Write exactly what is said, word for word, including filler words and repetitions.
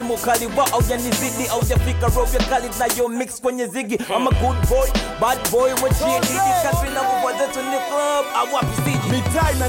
mukali wa haujanizidi haujafika roho ya kali na yo mix kwenye zigi. I'm a good boy bad boy with G D D kadri na kufuata tu ni club awapi siji mitai na